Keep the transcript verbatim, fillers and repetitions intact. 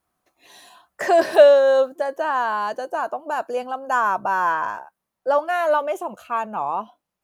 คือจ๊ะจ๋า จ๊ะจ๋าต้องแบบเรียงลำดับอะ แล้วงานเราไม่สำคัญเหรอ?